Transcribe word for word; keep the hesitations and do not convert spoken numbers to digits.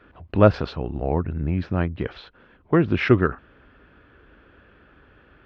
Bless us, O Lord, in these thy gifts. Where's the sugar?